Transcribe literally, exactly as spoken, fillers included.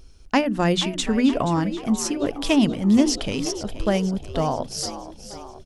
I advise you to read on and see what came in this case of playing with dolls.